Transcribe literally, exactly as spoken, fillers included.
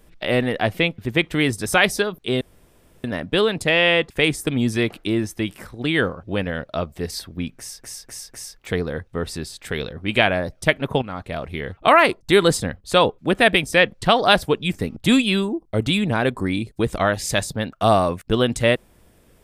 And I think the victory is decisive in, in that Bill and Ted Face the Music is the clear winner of this week's trailer versus trailer. We got a technical knockout here. All right, dear listener. So with that being said, tell us what you think. Do you or do you not agree with our assessment of Bill and Ted